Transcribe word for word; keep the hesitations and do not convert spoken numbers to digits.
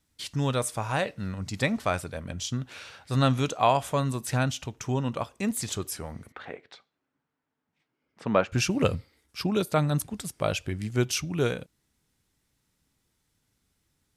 nicht nur das Verhalten und die Denkweise der Menschen, sondern wird auch von sozialen Strukturen und auch Institutionen geprägt. Zum Beispiel Schule. Schule ist da ein ganz gutes Beispiel. Wie wird Schule